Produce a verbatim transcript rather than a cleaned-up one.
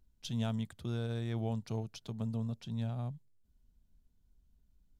naczyniami, które je łączą, czy to będą naczynia